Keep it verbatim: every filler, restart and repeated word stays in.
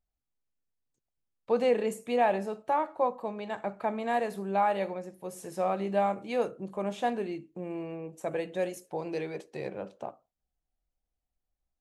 Poter respirare sott'acqua o, combina- o camminare sull'aria come se fosse solida. Io, conoscendoli, mh, saprei già rispondere per te in realtà.